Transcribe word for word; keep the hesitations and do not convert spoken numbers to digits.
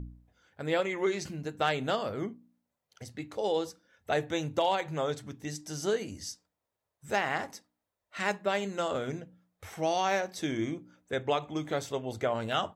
And the only reason that they know is because they've been diagnosed with this disease. That, had they known prior to their blood glucose levels going up,